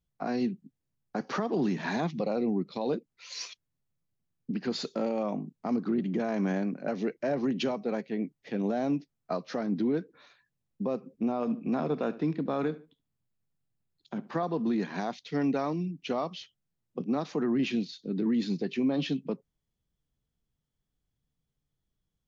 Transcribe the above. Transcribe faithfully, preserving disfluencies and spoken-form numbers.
I I probably have, but I don't recall it because um, I'm a greedy guy, man. Every every job that I can can land, I'll try and do it. But now now that I think about it, I probably have turned down jobs, but not for the reasons the reasons that you mentioned, but